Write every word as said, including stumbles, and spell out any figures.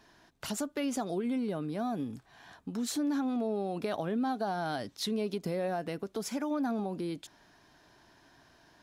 다섯 배 이상 올리려면 무슨 항목에 얼마가 증액이 되어야 되고 또 새로운 항목이